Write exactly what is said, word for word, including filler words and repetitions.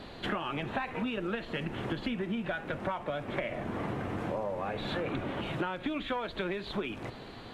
Strong. In fact, we enlisted to see that he got the proper care. Oh, I see. Now, if you'll show us to his suite.